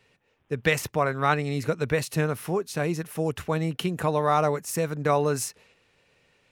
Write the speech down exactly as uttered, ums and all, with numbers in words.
the best spot in running, and he's got the best turn of foot, so he's at four twenty. King Colorado at seven dollars.